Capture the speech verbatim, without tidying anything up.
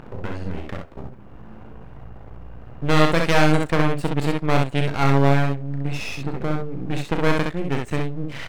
bez make-upu. No tak já hnedka vím, co by řekl Martin, ale když to, když to bude takový decentní,